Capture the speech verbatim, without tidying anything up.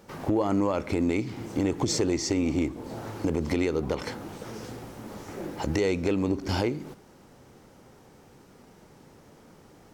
kuwa aanu arkaynay inay ku salaysan yihiin nabadgelyada dalka haddii ay galmudug tahay